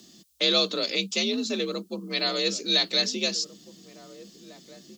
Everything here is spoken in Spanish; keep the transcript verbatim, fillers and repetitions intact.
El otro, ¿en qué año se celebró por primera vez la clásica